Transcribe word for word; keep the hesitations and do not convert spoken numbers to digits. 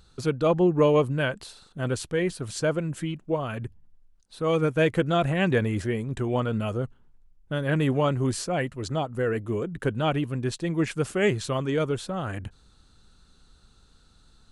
was a double row of nets and a space of seven feet wide, so that they could not hand anything to one another, and any one whose sight was not very good could not even distinguish the face on the other side.